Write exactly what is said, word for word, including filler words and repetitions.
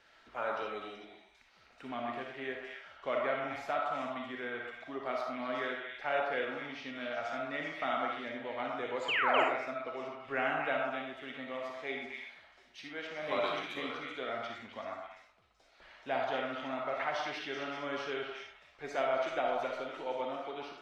پنجاه میلیون تو مملکتی که کارگر نهصد تومان میگیره، تو کوره پسخونه‌های ته تهرون میشینه، اصلا نمیفهمه که یعنی واقعا لباس برند اصلا به قول برند هم بودن یه طوری که انگار خیلی چی بهش میگن نیتیو دارن چیز میکنن، لهجه رو میخونن، بعد هشتش گرون نوعشه، پسر بچه دوازده ساله تو آبادان خودش